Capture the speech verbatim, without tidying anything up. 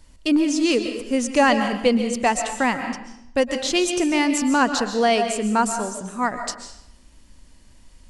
In his youth, his gun had been his best friend, but the chase demands much of legs and muscles and heart.